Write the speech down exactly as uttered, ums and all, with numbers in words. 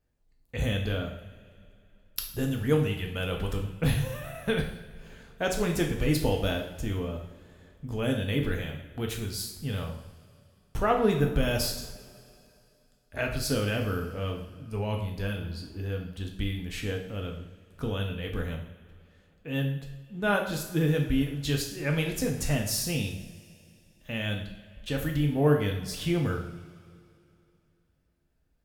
And uh, then the real Negan met up with him. That's when he took the baseball bat to uh, Glenn and Abraham, which was, you know, probably the best episode ever of The Walking Dead, was him just beating the shit out of Glenn and Abraham. And not just him beating, just, I mean, it's an intense scene. And Jeffrey Dean Morgan's humor